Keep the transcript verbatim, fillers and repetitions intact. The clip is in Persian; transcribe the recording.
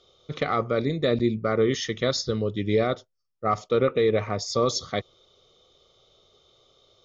که اولین دلیل برای شکست مدیریت، رفتار غیرحساس، خشم